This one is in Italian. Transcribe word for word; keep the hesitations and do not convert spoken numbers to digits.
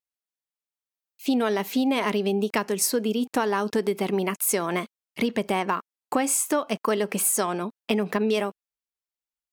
Fino alla fine ha rivendicato il suo diritto all'autodeterminazione. Ripeteva: questo è quello che sono e non cambierò.